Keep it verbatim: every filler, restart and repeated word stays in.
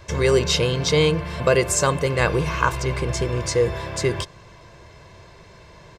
really changing, but it's something that we have to continue to to